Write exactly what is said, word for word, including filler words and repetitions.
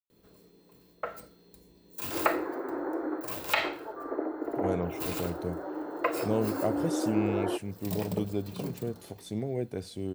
Ouais, non, je suis d'accord avec toi. Non, après, si on, si on peut voir d'autres addictions, tu vois, forcément, ouais, t'as ce,